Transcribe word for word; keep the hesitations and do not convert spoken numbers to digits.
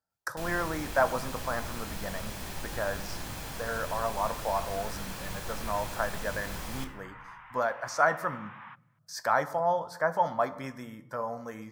Clearly, that wasn't the plan from the beginning, because there are a lot of plot holes, and, and it doesn't all tie together neatly. But aside from Skyfall, Skyfall might be the, the only